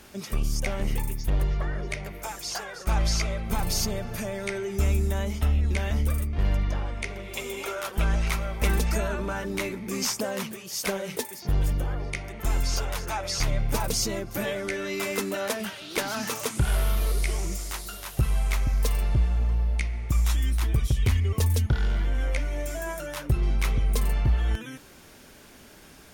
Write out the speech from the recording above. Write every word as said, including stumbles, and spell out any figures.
Until you stun. Pop champagne, pop champagne, pop champagne, really ain't nothing, nothing. In the club, my nigga be stunned, stunned. Pop champagne, pop champagne, really ain't nothing, nah.